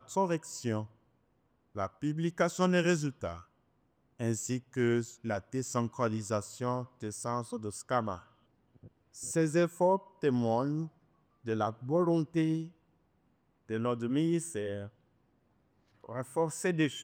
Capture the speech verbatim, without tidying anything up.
correction, la publication des résultats, ainsi que la décentralisation des centres de SCAMA. Ces efforts témoignent de la volonté de notre ministère de renforcer des